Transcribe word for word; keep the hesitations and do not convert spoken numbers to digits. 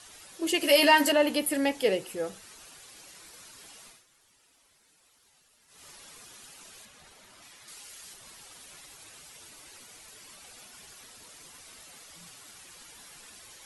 Bu şekilde eğlenceli hale getirmek gerekiyor.